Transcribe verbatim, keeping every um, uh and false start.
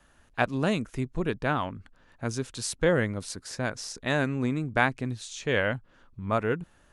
At length he put it down, as if despairing of success, and, leaning back in his chair, muttered,